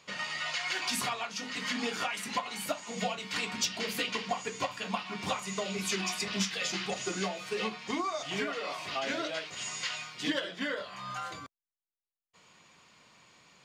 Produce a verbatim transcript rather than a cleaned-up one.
Qui sera là le jour des funérailles? C'est par les arcs qu'on voit les vrais petits conseils. Donc m'appelle pas frère, marque le bras, c'est dans mes yeux. Tu sais où je crèche au bord de l'enfer. Yeah, yeah, yeah, yeah.